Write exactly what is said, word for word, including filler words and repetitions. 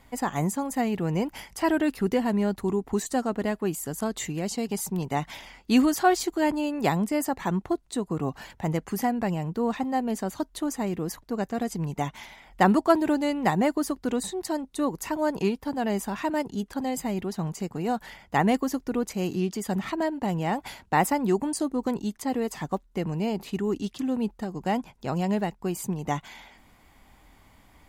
에서 안성 사이로는 차로를 교대하며 도로 보수 작업을 하고 있어서 주의하셔야겠습니다. 이후 서울시 구간인 양재에서 반포 쪽으로, 반대 부산 방향도 한남에서 서초 사이로 속도가 떨어집니다. 남북권으로는 남해고속도로 순천 쪽 창원 일 터널에서 함안 이 터널 사이로 정체고요. 남해고속도로 제일 지선 함안 방향 마산 요금소 부근 이 차로의 작업 때문에 뒤로 이 킬로미터 구간 영향을 받고 있습니다.